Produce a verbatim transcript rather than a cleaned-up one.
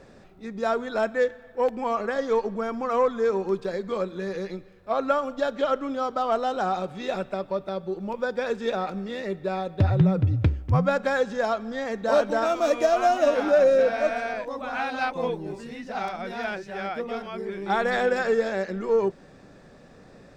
ibi awilade ogun ọ̀rẹ́ yìí ogun ẹmúra ó lé òòjà igọ̀lẹ̀ ọlọ́run jẹ́ kí ọdún ní ọba wa lálàáfíà àtàkọ́tàbò mo fẹ́ kẹ́ ẹ ṣe àmì ẹ̀ dáadáa lábì mo fẹ́ kẹ́ ẹ ṣe àmì ẹ̀ dáadáa. ogun náà gẹ́rẹ́ rẹ̀ gbogbo alákòókò sí ìṣàmì àṣà àjọmọ́gbé. ààrẹ rẹ̀ yẹ ló.